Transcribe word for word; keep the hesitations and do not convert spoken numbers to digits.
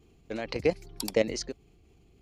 ठीक है। देन इसके